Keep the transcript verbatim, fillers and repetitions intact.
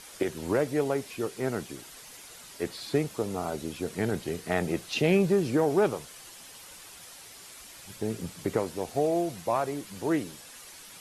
it regulates your energy. It synchronizes your energy, and it changes your rhythm. Okay? Because the whole body breathes.